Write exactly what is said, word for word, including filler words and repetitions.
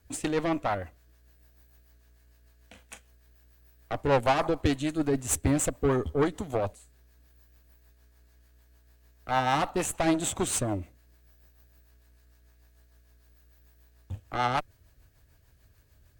se levantar. Aprovado o pedido de dispensa por oito votos. A ata está em discussão. A ata